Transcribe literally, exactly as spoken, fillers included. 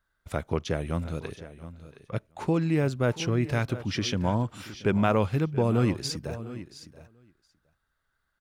تفکر جریان داره و کلی از بچه‌های تحت پوشش ما به مراحل بالایی رسیدن.